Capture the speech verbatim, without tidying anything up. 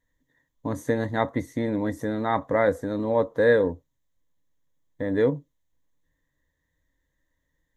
Umas cenas na piscina, umas cenas na praia, cena no hotel, entendeu?